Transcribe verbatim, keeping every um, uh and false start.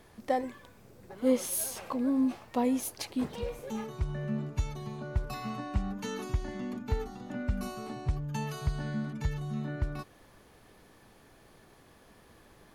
Italia es como un país chiquito.